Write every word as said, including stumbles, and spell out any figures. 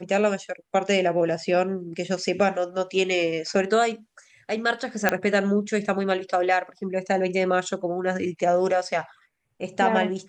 capital la mayor parte de la población, que yo sepa, no, no tiene, sobre todo hay, hay marchas que se respetan mucho y está muy mal visto hablar, por ejemplo, esta del veinte de mayo como una dictadura, o sea, está mal Claro. visto